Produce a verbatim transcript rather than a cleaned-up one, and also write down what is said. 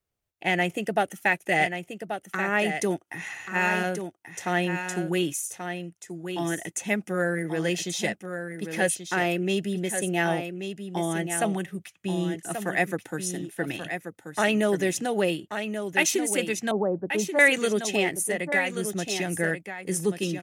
And I think about the fact that and I think about the fact I that don't have I don't time have to waste time to waste on a temporary relationship a temporary because relationship I may be missing out I may be missing on out someone who could be a forever person for me. Forever person I know there's me. no way. I know there's I shouldn't no say way. there's no way, but there's very little no chance way, that a guy who's much younger is looking